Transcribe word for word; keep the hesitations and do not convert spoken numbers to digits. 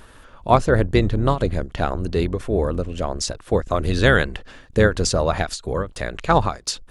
Arthur had been to Nottingham Town the day before Little John set forth on his errand, there to sell a half-score of tanned cowhides.